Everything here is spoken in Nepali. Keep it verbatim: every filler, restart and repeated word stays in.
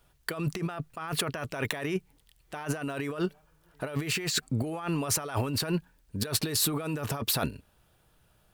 कम्तीमा पाँचवटा तरकारी, ताजा नरिवल र विशेष गोआन मसला हुन्छन् जसले सुगन्ध थप्छन्।